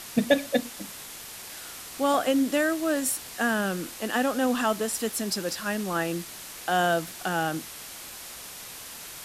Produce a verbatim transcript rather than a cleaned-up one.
Well, and there was, um, and I don't know how this fits into the timeline of um,